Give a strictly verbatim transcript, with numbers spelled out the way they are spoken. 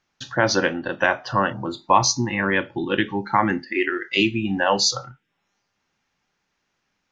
President at that time was Boston-area political commentator A V Nelson.